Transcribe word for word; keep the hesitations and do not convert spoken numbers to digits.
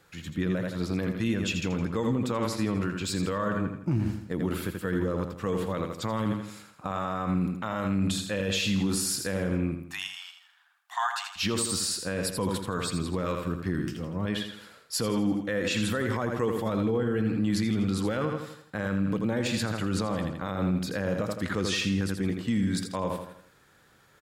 to be elected as an M P, and she joined the government, obviously, under Jacinda Ardern. Mm. It would have fit very well with the profile at the time. Um, and uh, she was um, the party justice uh, spokesperson as well for a period, all right? So uh, she was a very high-profile lawyer in New Zealand as well, um, but now she's had to resign, and uh, that's because she has been accused of